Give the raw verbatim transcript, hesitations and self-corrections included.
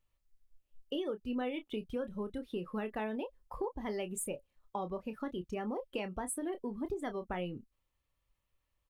এই অতিমাৰীৰ তৃতীয় ঢৌটো শেষ হোৱাৰ কাৰণে খুব ভাল লাগিছে। অৱশেষত এতিয়া মই কেম্পাছলৈ উভতি যাব পাৰিম।